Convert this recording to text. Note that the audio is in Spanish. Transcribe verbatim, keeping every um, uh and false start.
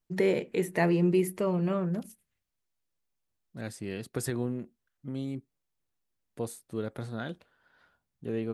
está bien visto o no, ¿no? Así es, pues según mi postura personal, yo digo